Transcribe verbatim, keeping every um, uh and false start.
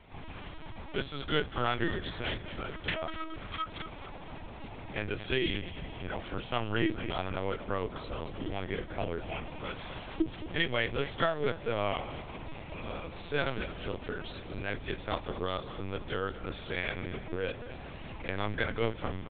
This is good for under your sink, but, uh, and to see, you know, for some reason, I don't know what broke, so you want to get a colored one. But anyway, let's start with uh, uh, sediment filters, and that gets out the rust and the dirt and the sand and the grit. And I'm going to go from